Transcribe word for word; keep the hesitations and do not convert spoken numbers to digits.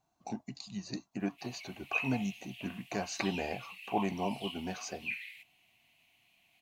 Utilisé est le test de primalité de Lucas-Lehmer pour les nombres de Mersenne.